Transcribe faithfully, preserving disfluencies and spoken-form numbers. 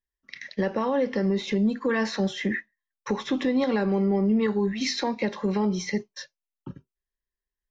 La parole est à Monsieur Nicolas Sansu, pour soutenir l'amendement numéro huit cent quatre-vingt-dix-sept.